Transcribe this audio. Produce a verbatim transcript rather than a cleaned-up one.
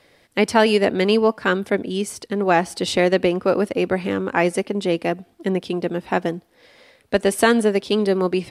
I tell you that many will come from east and west to share the banquet with Abraham, Isaac, and Jacob in the kingdom of heaven. But the sons of the kingdom will be